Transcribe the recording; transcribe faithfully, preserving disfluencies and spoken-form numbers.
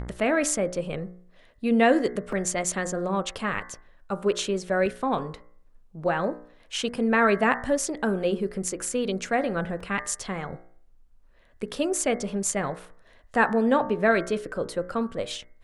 The fairy said to him, "You know that the princess has a large cat, of which she is very fond. Well, she can marry that person only who can succeed in treading on her cat's tail." The king said to himself, "That will not be very difficult to accomplish.